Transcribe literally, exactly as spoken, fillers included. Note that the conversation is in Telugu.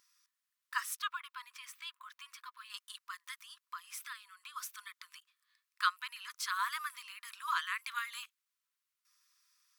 కష్టపడి పనిచేస్తే గుర్తించకపోయే ఈ పద్ధతి పై స్థాయి నుండి వస్తున్నట్టుంది. కంపెనీలో చాలా మంది లీడర్లు అలాంటి వాళ్లే.